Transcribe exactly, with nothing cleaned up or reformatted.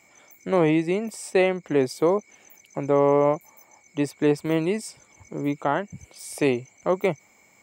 No, he's in same place, so the displacement is we can't say. Okay.